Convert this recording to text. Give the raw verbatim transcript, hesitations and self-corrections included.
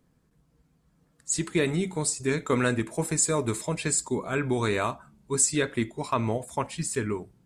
Cipriani est considéré comme l'un des professeurs de Francesco Alborea, aussi appelé couramment Franciscello.